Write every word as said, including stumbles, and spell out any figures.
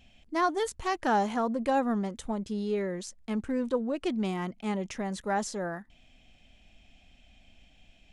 Now this Pekah held the government twenty years, and proved a wicked man and a transgressor.